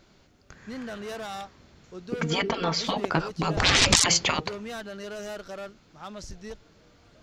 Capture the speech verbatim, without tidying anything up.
Где-то на сопках бобров растет.